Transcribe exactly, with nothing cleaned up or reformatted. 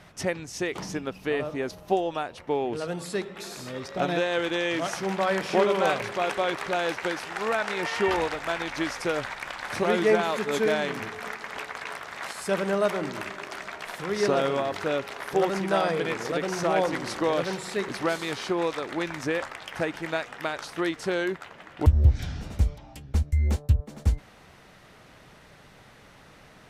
ten six in the fifth. He has four match balls. eleven six. And, and there it is. What a match by both players, but it's Ramy Ashour that manages to close out the two. game. seven eleven. So after forty-nine minutes of exciting squash, it's Ramy Ashour that wins it, taking that match three two.